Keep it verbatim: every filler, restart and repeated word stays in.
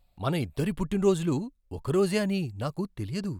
మన ఇద్దరి పుట్టినరోజులు ఒక రోజే అని నాకు తెలియదు.